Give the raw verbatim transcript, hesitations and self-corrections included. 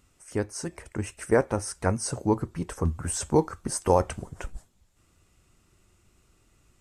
vierzig durchquert das ganze Ruhrgebiet von Duisburg bis Dortmund.